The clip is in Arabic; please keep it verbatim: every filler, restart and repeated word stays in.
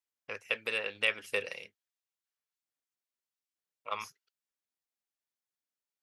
أنت بتحب ل لعب الفِرقة يعني. أم